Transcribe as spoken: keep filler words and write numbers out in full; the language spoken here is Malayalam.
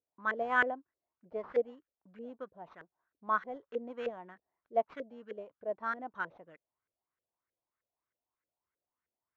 മലയാളം, ജസരി, ദ്വീപ് ഭാഷ, മഹൽ എന്നിവയാണ് ലക്ഷദ്വീപിലെ പ്രധാന ഭാഷകൾ.